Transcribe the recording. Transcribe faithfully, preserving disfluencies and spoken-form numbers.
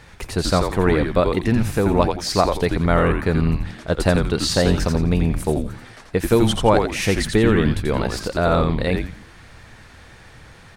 to South Korea, but it didn't feel like a slapstick American attempt at saying something meaningful. It feels quite Shakespearean, to be honest. Um, it,